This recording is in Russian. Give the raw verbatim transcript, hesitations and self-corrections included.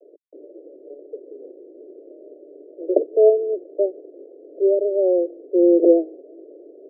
Бессонница, первая серия.